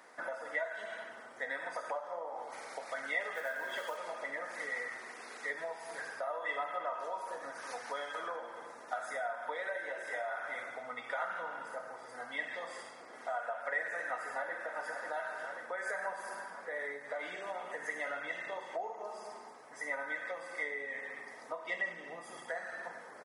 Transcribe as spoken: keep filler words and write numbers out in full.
En el caso de Jackie, tenemos a cuatro compañeros de la lucha, cuatro compañeros que hemos estado llevando la voz de nuestro pueblo hacia afuera y hacia eh, comunicando nuestros posicionamientos a la prensa nacional e internacional. Pues hemos eh, caído en señalamientos burdos, en señalamientos que no tienen ningún sustento.